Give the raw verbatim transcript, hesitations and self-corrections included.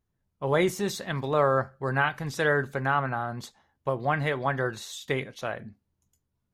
Oasis and Blur were not considered phenomenons, but one-hit wonders stateside.